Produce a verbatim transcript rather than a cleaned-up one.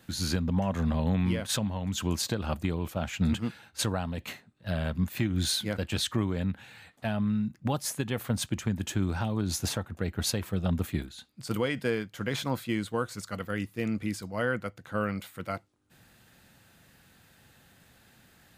uses in the modern home. Yeah. Some homes will still have the old-fashioned mm-hmm. ceramic um, fuse yeah. that you screw in. Um, what's the difference between the two? How is the circuit breaker safer than the fuse? So the way the traditional fuse works, it's got a very thin piece of wire that the current for that